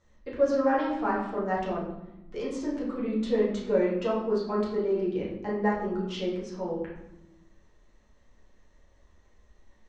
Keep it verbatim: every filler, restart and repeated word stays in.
It was a running fight from that on. The instant the Kulu turned to go, Jock was onto the leg again, and nothing could shake his hold.